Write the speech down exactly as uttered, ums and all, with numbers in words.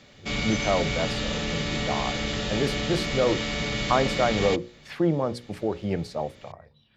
Mikhail Bessel when he died. And this, this note Einstein wrote three months before he himself died.